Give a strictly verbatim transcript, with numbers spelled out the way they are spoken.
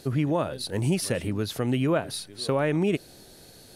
who he was, and he said he was from the U S, so I immediately